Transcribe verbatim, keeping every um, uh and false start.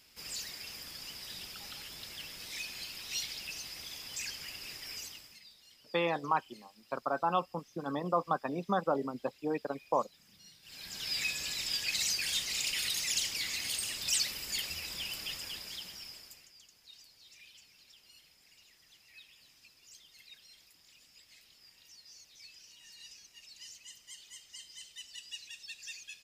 Fer en màquina, interpretant el funcionament dels mecanismes d'alimentació i transport.